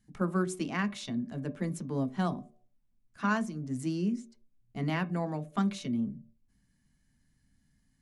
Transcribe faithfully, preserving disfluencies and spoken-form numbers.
perverts the action of the principle of health, causing diseased and abnormal functioning.